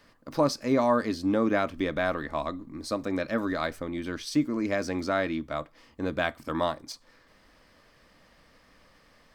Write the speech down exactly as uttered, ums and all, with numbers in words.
Plus, A R is no doubt to be a battery hog, something that every iPhone user secretly has anxiety about in the back of their minds.